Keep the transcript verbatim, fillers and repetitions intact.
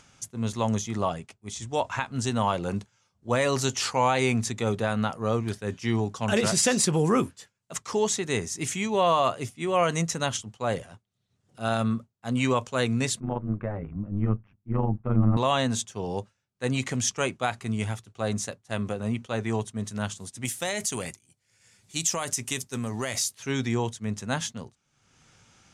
them as long as you like, which is what happens in Ireland. Wales are trying to go down that road with their dual contracts. And it's a sensible route. Of course it is. If you are if you are an international player um, and you are playing this modern game and you're you're going on a Lions tour, then you come straight back and you have to play in September, and then you play the Autumn Internationals. To be fair to Eddie, he tried to give them a rest through the Autumn Internationals.